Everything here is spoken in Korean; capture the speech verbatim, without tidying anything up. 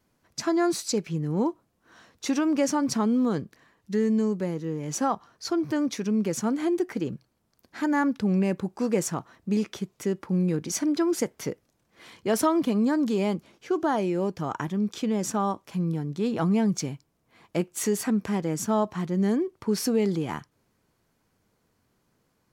천연수제 비누, 주름 개선 전문 르누베르에서 손등 주름 개선 핸드크림, 하남 동네 복국에서 밀키트 복요리 삼 종 세트, 여성 갱년기엔 휴바이오 더 아름퀸에서 갱년기 영양제, 엑스 삼십팔에서 바르는 보스웰리아,